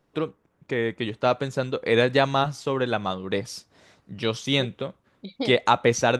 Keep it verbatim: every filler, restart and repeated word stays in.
otro que, que yo estaba pensando era ya más sobre la madurez. Yo siento que a pesar